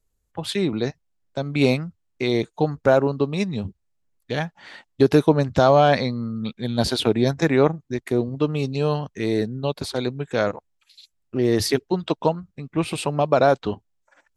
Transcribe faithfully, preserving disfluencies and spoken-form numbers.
posible también eh, comprar un dominio, ¿ya? Yo te comentaba en, en la asesoría anterior de que un dominio eh, no te sale muy caro. Eh, si es punto .com, incluso son más baratos.